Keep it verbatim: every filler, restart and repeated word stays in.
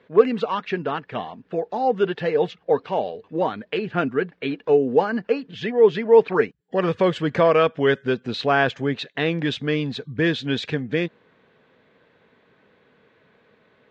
Williams Auction dot com for all the details, or call one eight hundred eight oh one eight zero zero three. One of the folks we caught up with at this last week's Angus Means Business Convention.